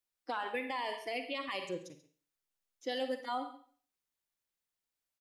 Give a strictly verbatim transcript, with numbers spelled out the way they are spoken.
Carbon dioxide या hydrogen? चलो बताओ।